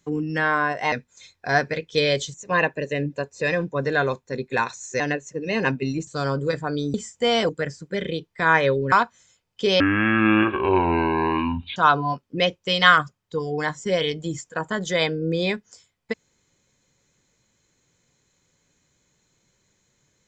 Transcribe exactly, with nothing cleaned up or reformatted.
una, eh, eh, perché c'è sia una rappresentazione un po' della lotta di classe. È una- secondo me è una bellissima, sono due famigliste, super super ricca e una che diciamo mette in atto una serie di stratagemmi